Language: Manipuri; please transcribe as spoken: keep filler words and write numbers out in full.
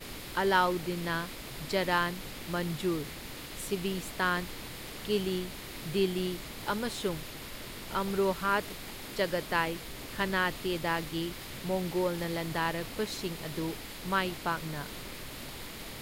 ꯑꯂꯥꯎꯗꯤꯟꯅ ꯖꯔꯥꯟ, ꯃꯟꯖꯨꯔ, ꯁꯤꯚꯤꯁ꯭ꯇꯥꯟ, ꯀꯤꯂꯤ, ꯗꯤꯜꯂꯤ ꯑꯃꯁꯨꯡ ꯑꯝꯔꯣꯍꯥꯗ ꯆꯒꯇꯥꯏ ꯈꯥꯅꯥꯇꯦꯗꯒꯤ ꯃꯣꯡꯒꯣꯜꯅ ꯂꯥꯟꯗꯥꯔꯛꯄꯁꯤꯡ ꯑꯗꯨ ꯃꯥꯏ ꯄꯥꯛꯅ